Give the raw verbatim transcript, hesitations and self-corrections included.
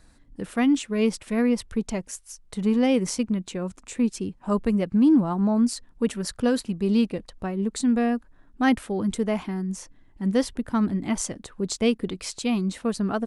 The French raised various pretexts to delay the signature of the treaty, hoping that meanwhile Mons, which was closely beleaguered by Luxembourg, might fall into their hands, and thus become an asset which they could exchange for some other